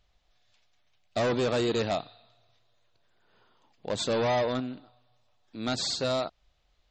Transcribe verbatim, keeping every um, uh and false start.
أو بغيرها، وسواء مس